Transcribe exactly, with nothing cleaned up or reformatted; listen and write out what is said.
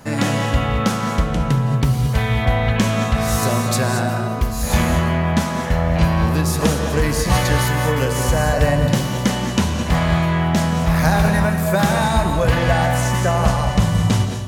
Sometimes this whole place is just full of sad endings. Haven't even found where life starts.